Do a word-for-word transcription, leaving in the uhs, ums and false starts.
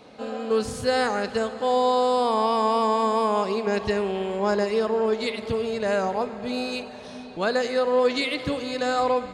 الساعة قائمة ولئن رجعت إلى ربي ولئن رجعت إلى ربي